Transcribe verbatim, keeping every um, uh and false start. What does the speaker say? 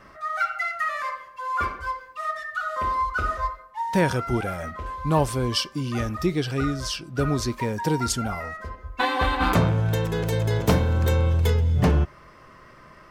Terra Pura. Novas e antigas raízes da música tradicional.